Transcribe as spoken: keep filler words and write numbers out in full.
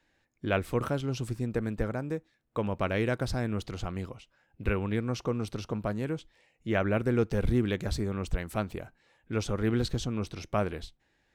La alforja es lo suficientemente grande como para ir a casa de nuestros amigos, reunirnos con nuestros compañeros y hablar de lo terrible que ha sido nuestra infancia, los horribles que son nuestros padres.